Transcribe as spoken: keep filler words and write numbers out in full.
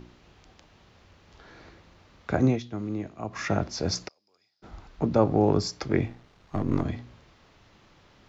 Конечно, мне общаться с тобой удовольствие одной.